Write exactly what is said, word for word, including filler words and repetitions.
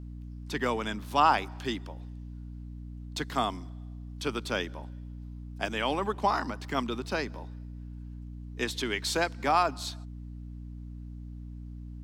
to go and invite people to come to the table. And the only requirement to come to the table is to accept God's